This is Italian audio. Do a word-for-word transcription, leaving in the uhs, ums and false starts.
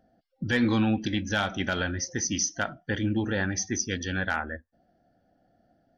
Vengono utilizzati dall'anestesista per indurre anestesia generale.